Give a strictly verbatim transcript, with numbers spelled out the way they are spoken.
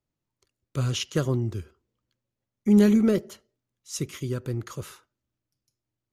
Page quarante-deux. « Une allumette ! s'écria Pencroff.